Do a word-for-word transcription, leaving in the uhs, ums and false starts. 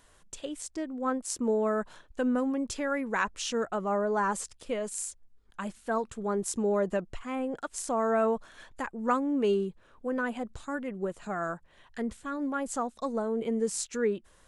tasted once more the momentary rapture of our last kiss. I felt once more the pang of sorrow that wrung me when I had parted with her and found myself alone in the street,